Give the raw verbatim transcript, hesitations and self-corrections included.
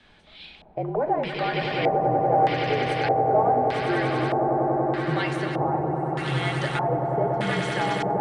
And what I've gone ahead and done is I've gone through my supplies and I've said to myself,